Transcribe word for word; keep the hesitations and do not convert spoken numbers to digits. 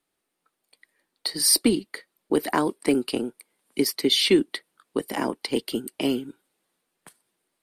To speak without thinking is to shoot without taking aim.